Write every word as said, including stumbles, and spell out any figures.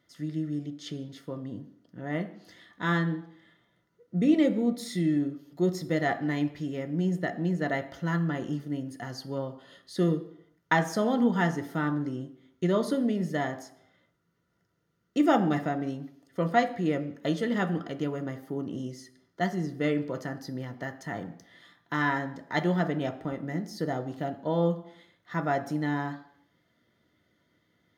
It's really, really changed for me. All right. And being able to go to bed at nine p m means that means that I plan my evenings as well. So as someone who has a family, it also means that if I'm with my family from five p m, I usually have no idea where my phone is. That is very important to me at that time. And I don't have any appointments so that we can all have our dinner